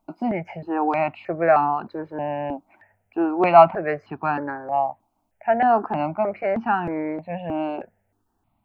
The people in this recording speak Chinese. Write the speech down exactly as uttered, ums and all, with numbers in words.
自己其实我也吃不了，就是就是味道特别奇怪的奶酪，它那个可能更偏向于就是